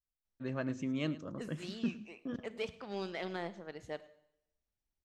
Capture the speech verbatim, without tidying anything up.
desvanecimiento, no sé. Sí, es como un, una desaparecer.